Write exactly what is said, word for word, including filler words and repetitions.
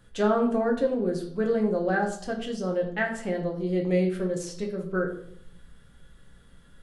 John Thornton was whittling the last touches on an axe handle he had made from a stick of birch.